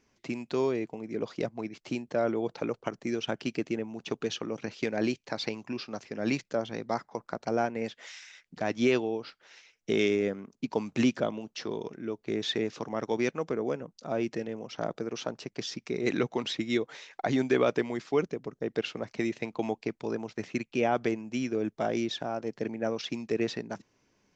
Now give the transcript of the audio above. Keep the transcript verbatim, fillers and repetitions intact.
distintos, eh, con ideologías muy distintas. Luego están los partidos aquí que tienen mucho peso, los regionalistas e incluso nacionalistas, eh, vascos, catalanes, gallegos, eh, y complica mucho lo que es eh, formar gobierno, pero bueno, ahí tenemos a Pedro Sánchez que sí que lo consiguió. Hay un debate muy fuerte porque hay personas que dicen como que podemos decir que ha vendido el país a determinados intereses nacionales